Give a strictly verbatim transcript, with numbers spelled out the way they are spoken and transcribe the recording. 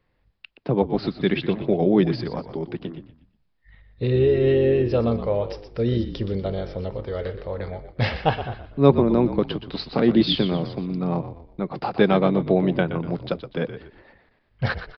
タバコ吸ってる人の方が多いですよ、圧倒的に。えー、じゃあなんか、ちょっといい気分だね、そんなこと言われると、俺も。だからなんかちょっとスタイリッシュな、そんな、なんか縦長の棒みたいなの持っちゃって、